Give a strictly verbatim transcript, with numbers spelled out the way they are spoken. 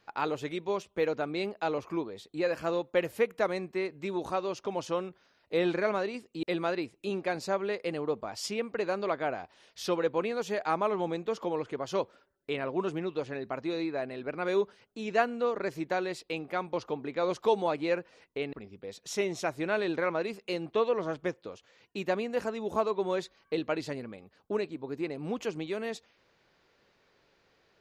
a los equipos, pero también a los clubes. Y ha dejado perfectamente dibujados cómo son el Real Madrid y el Madrid, incansable en Europa, siempre dando la cara, sobreponiéndose a malos momentos como los que pasó en algunos minutos en el partido de ida en el Bernabéu y dando recitales en campos complicados como ayer en Príncipes. Sensacional el Real Madrid en todos los aspectos y también deja dibujado cómo es el Paris Saint-Germain, un equipo que tiene muchos millones